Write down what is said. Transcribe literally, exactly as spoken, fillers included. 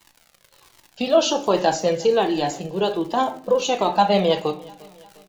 Filosofo eta zientzialariaz inguratuta, Prusiako Akademiako